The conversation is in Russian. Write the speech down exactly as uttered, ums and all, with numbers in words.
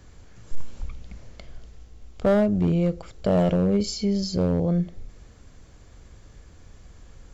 побег второй сезон